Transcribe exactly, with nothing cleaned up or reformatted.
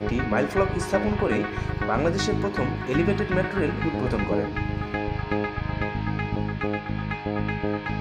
একটি মাইলফলক স্থাপন করে বাংলাদেশের প্রথম এলিভেটেড মেট্রো রেল উদ্বোধন করেন।